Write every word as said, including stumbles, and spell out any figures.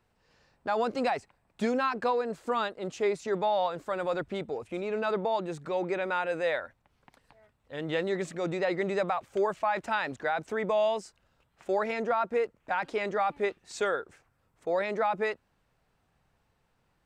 Now, one thing, guys, do not go in front and chase your ball in front of other people. If you need another ball, just go get them out of there. Sure. And then you're just going to go do that. You're going to do that about four or five times. Grab three balls, forehand drop hit, backhand drop hit, serve. Forehand drop hit,